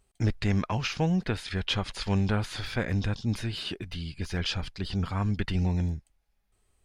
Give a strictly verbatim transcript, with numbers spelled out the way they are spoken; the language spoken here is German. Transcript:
Mit dem Aufschwung des Wirtschaftswunders veränderten sich die gesellschaftlichen Rahmenbedingungen.